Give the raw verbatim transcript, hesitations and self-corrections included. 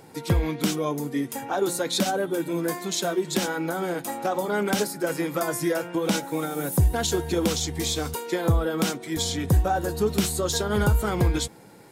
دیگه اون دورا بودی عروسک شهر بدون تو شبیه جهنمه توانم نرسید از این وضعیت بلند کنمت نشد که باشی پیشم کنار من پیشی بعد تو دوست داشتن و نفهموندش